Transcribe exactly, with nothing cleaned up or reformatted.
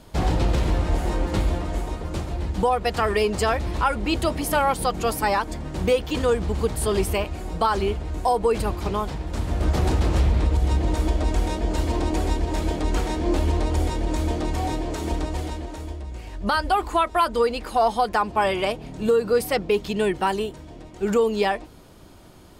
বৰপেটাৰ ৰেঞ্জাৰ আৰু বিট অফিচাৰৰ ছত্ৰছায়াত বেকি নৈৰ বুকুত চলিছে বালিৰ অবৈধ খনন বান্দৰ খোৱাৰ পৰা দৈনিক শ শ ডাম্পাৰেৰে লৈ গৈছে বেকি নৈৰ বালি ৰঙিয়াৰ